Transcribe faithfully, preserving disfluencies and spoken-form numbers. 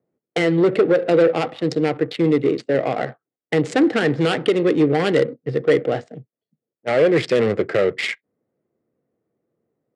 and look at what other options and opportunities there are. And sometimes not getting what you wanted is a great blessing. Now, I understand with a coach,